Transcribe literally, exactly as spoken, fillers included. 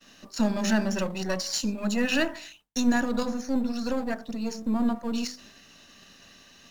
co możemy zrobić dla dzieci i młodzieży, i Narodowy Fundusz Zdrowia, który jest monopolistą